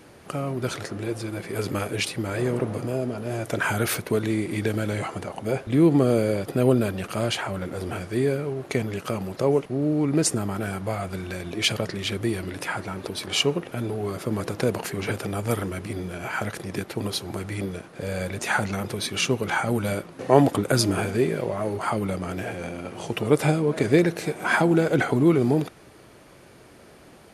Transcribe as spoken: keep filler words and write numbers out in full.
ودخلت البلاد زادة في أزمة اجتماعية وربما معناها تنحرف تولي إلى ما لا يحمد عقباه. اليوم تناولنا النقاش حول الأزمة هذه وكان لقاء مطول ولمسنا معناها بعض الإشارات الإيجابية من الاتحاد العام التونسي للشغل، أنه فما تطابق في وجهات النظر ما بين حركة نداء تونس وما بين الاتحاد العام التونسي للشغل حول عمق الأزمة هذه وحول معناها خطورتها وكذلك حول الحلول الممكن.